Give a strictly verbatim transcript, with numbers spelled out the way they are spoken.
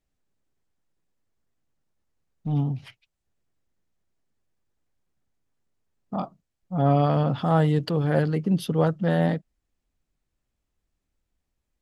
हम्म। हाँ। आ, हाँ ये तो है, लेकिन शुरुआत में